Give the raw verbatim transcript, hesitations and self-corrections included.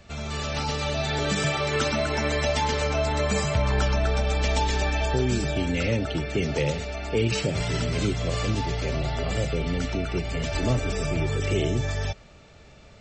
ပြည်နယ်ကတင်ပဲအေရှာပြည်နယ်ကိုအမှုတွေမှာလာတဲ့နေပြည်တော်ကကျွန်တော်တို့ပြည်သူတွေ